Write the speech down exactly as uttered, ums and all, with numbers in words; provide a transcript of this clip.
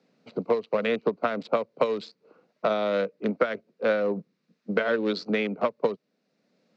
Post, Financial Times, HuffPost. Uh, in fact, uh, Barry was named HuffPost